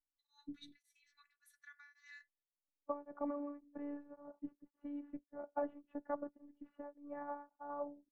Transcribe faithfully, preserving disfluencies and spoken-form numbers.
específico que você trabalha. Olha, como é uma empresa específica, a gente acaba tendo que se alinhar ao